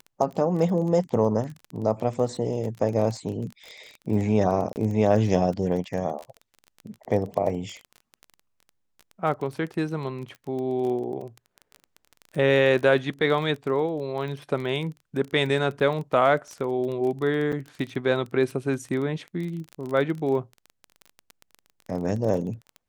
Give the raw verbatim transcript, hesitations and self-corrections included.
Até o mesmo metrô, né? Dá pra você pegar assim e, via e viajar durante a, pelo país. Ah, com certeza, mano. Tipo, é, dá de pegar um metrô, um ônibus também, dependendo até um táxi ou um Uber, se tiver no preço acessível, a gente vai de boa. É verdade.